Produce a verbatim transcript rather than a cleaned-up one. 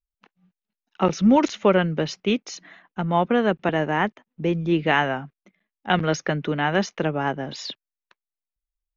Els murs foren bastits amb obra de paredat ben lligada, amb les cantonades travades.